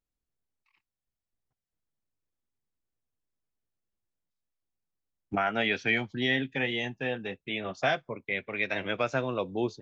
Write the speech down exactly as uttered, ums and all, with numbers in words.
Mano, yo soy un fiel creyente del destino, ¿sabes por qué? Porque también me pasa con los buses.